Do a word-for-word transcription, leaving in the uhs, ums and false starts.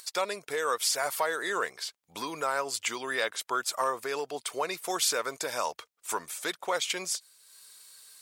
Stunning pair of sapphire earrings. Blue Nile's jewelry experts are available twenty-four seven to help. From fit questions